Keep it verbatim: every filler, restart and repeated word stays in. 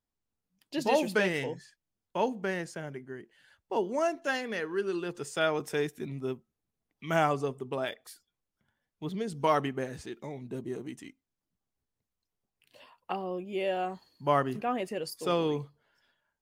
Just both disrespectful. Bands, both bands sounded great. But one thing that really left a sour taste in the mouths of the blacks was Miss Barbie Bassett on W L B T. Oh, yeah. Barbie. Go ahead and tell the story. So,